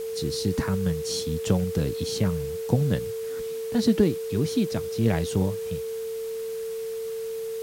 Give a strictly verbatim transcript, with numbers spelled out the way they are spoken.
只是他们其中的一项功能。但是对游戏掌机来说，嘿，